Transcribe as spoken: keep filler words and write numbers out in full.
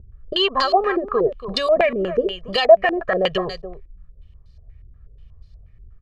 ఈ భవమునకు జోడనేది గడపన తనదు.